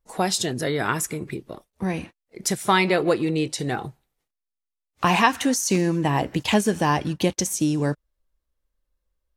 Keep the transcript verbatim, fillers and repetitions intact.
questions are you asking people? Right. To find out what you need to know. I have to assume that because of that, you get to see where